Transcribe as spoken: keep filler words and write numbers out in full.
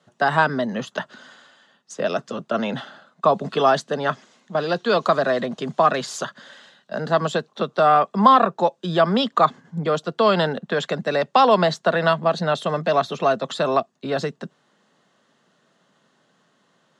tää hämmennystä siellä tuota niin, kaupunkilaisten ja välillä työkavereidenkin parissa. Tämmöiset tota, Marko ja Mika, joista toinen työskentelee palomestarina Varsinais-Suomen pelastuslaitoksella ja sitten